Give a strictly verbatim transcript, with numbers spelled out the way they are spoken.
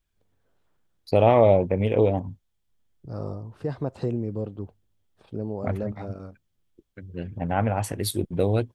بصراحة جميل قوي يعني. اه، وفي احمد حلمي برضو افلامه اغلبها. يعني عامل عسل اسود دوت.